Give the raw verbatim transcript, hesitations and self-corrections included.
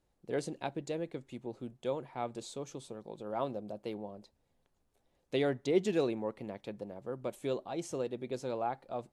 There's an epidemic of people who don't have the social circles around them that they want. They are digitally more connected than ever, but feel isolated because of a lack of